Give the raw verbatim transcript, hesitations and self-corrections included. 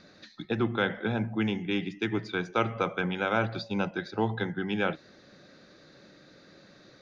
eduka Ühendkuningriigis tegutsevaid startup'e, mille väärtust hinnatakse rohkem kui miljard